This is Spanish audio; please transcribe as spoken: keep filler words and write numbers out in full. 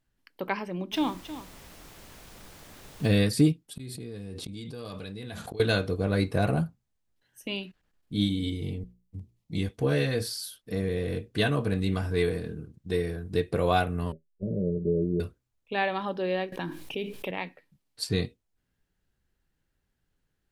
¿Tocas hace mucho? Eh, sí, sí, sí, desde chiquito aprendí en la escuela a tocar la guitarra Sí. y, y después eh, piano aprendí más de, de, de probar, ¿no? De oído. Claro, más autodidacta. Qué crack. Sí.